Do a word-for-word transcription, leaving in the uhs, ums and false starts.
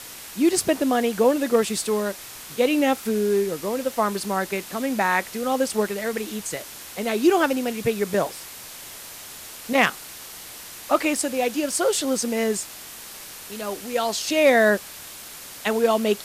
You just spent the money going to the grocery store, getting that food, or going to the farmer's market, coming back, doing all this work, and everybody eats it. And now you don't have any money to pay your bills. Now, okay, so the idea of socialism is, you know, we all share and we all make